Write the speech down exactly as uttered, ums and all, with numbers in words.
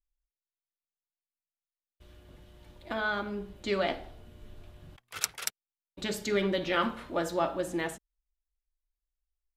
Um, do it. Just doing the jump was what was necessary.